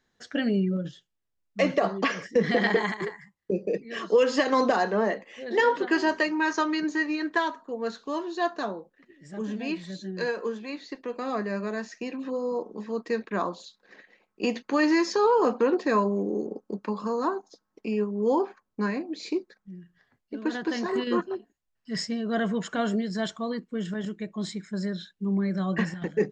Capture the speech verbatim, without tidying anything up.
Para mim hoje. Então, hoje já não dá, não é? Hoje não, porque eu já tenho mais ou menos adiantado, como as couves já estão. Os bifes, uh, os bifes, e para cá, olha, agora a seguir vou, vou temperá-los. E depois é só, pronto, é o, o pão ralado e o ovo, não é? Mexido. É. E depois passar o pão. Assim, agora vou buscar os miúdos à escola e depois vejo o que é que consigo fazer no meio da algazarra.